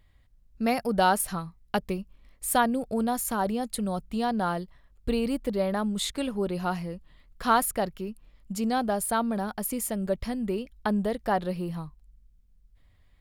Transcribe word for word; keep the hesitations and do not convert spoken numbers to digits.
ਮੈਂ ਉਦਾਸ ਹਾਂ ਅਤੇ ਸਾਨੂੰ ਉਹਨਾਂ ਸਾਰੀਆਂ ਚੁਣੌਤੀਆਂ ਨਾਲ ਪ੍ਰੇਰਿਤ ਰਹਿਣਾ ਮੁਸ਼ਕਲ ਹੋ ਰਿਹਾ ਹੈ, ਖ਼ਾਸ ਕਰਕੇ ਜਿਨ੍ਹਾਂ ਦਾ ਸਾਹਮਣਾ ਅਸੀਂ ਸੰਗਠਨ ਦੇ ਅੰਦਰ ਕਰ ਰਹੇ ਹਾਂ।